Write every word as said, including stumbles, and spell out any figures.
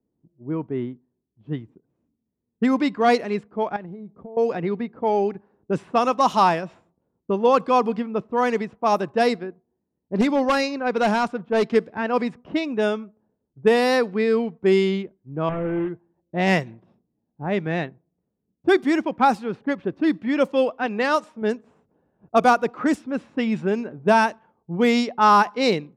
will be Jesus. He will be great, and he's called, and he called, and he will be called the Son of the Highest. The Lord God will give him the throne of his father David, and he will reign over the house of Jacob, and of his kingdom there will be no end. Amen. Two beautiful passages of Scripture, two beautiful announcements about the Christmas season that we are in.